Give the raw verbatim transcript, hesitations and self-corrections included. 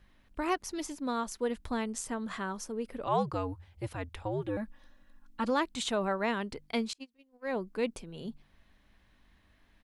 Perhaps Missus Moss would have planned somehow so we could all go if I'd told her. I'd like to show her around, and she's been real good to me.